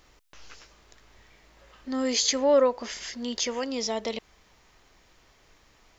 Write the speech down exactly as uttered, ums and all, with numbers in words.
ну из чего уроков ничего не задали